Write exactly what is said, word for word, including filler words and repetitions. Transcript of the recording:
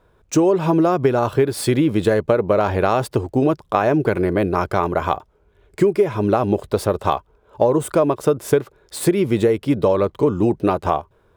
چول حملہ بالآخر سری وجے پر براہ راست حکومت قائم کرنے میں ناکام رہا، کیونکہ حملہ مختصر تھا اور اس کا مقصد صرف سری وجے کی دولت کو لوٹنا تھا۔